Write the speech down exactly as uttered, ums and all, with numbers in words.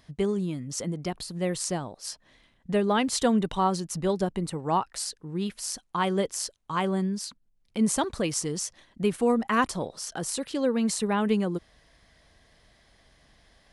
billions in the depths of their cells. Their limestone deposits build up into rocks, reefs, islets, islands. In some places, they form atolls, a circular ring surrounding a